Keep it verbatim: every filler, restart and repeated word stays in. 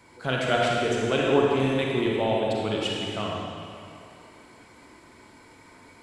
what kind of traction it gets, and let it organically evolve into what it should become.